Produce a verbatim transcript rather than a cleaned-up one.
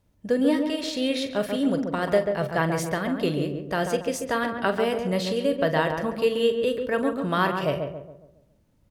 दुनिया के शीर्ष अफीम उत्पादक अफगानिस्तान के लिए ताजिकिस्तान अवैध नशीले पदार्थों के लिए एक प्रमुख मार्ग है।